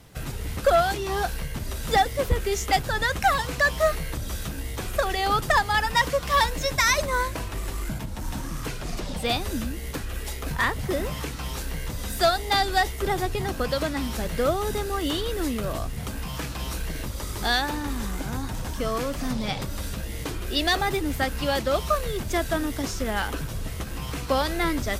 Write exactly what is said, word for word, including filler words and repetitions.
こういうゾクゾクしたこの感覚、それをたまらなく感じたいの。善？悪？そんな上っ面だけの言葉なんかどうでもいいのよ。ああ、興ざめ。今までの先はどこに行っちゃったのかしら。こんなんじゃ